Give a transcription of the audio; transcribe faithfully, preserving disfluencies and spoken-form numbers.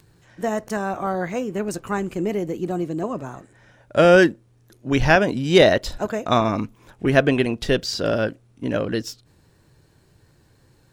that uh, are, hey, there was a crime committed that you don't even know about? Uh, we haven't yet. Okay. Um, we have been getting tips. Uh, you know, it's